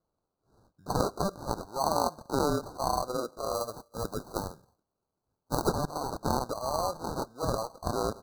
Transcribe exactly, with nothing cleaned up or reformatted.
Rob and Father of everything. God is wealth